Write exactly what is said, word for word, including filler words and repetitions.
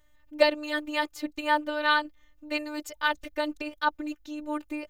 ਗਰਮੀਆਂ ਦੀਆਂ ਛੁੱਟੀਆਂ ਦੌਰਾਨ ਦਿਨ ਵਿੱਚ ਅੱਠ ਘੰਟੇ ਆਪਣੇ ਕੀਬੋਰਡ 'ਤੇ